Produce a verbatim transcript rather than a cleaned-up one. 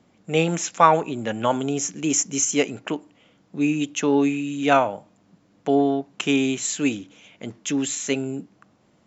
names found in the nominees' list this year include Wee Cho Yaw Poh Kay Swee and Choo Seng